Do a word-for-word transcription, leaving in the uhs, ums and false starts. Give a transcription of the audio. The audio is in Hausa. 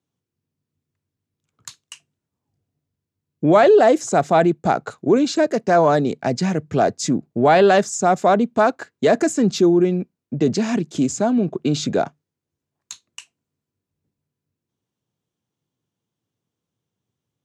Wildlife Safari Park wurin shaƙatawa ne a Jihar Plateau. Wildlife Safari Park ya kasance wurin da jihar ke samun kuɗin shiga.